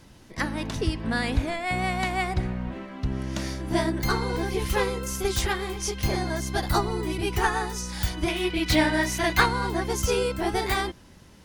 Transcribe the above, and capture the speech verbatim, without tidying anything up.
I keep my head. Then all of your friends, they try to kill us, but only because they'd be jealous that all of us deeper than ever.